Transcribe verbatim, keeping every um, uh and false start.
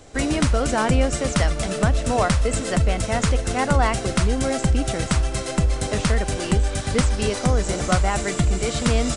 premium Bose audio system, and much more. This is a fantastic Cadillac with numerous features. They're sure to please. This vehicle is in above average condition in